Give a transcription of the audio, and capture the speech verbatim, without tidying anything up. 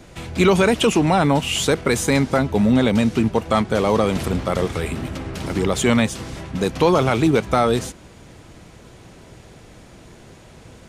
Y los derechos humanos se presentan como un elemento importante a la hora de enfrentar al régimen. Las violaciones de todas las libertades